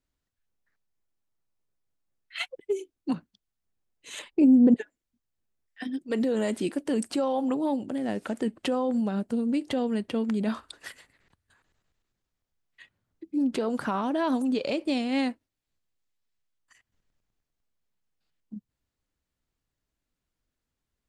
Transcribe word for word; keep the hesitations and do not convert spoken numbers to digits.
Ừm, bình thường à, bình thường là chỉ có từ chôn đúng không? Ở đây là có từ trôn mà tôi không biết trôn là trôn gì đâu. Trôn khó đó, không dễ nha.